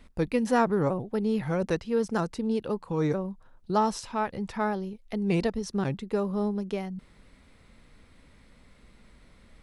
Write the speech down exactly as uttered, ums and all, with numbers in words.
But Genzaburo, when he heard that he was not to meet O Koyo, lost heart entirely and made up his mind to go home again.